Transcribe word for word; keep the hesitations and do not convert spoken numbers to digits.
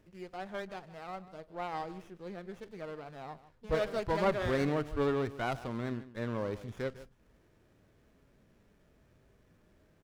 if I heard that now, I'm like, wow, you should really have your shit together by now. Yeah. But, so like but my brain works really, really fast when I'm in, in relationships.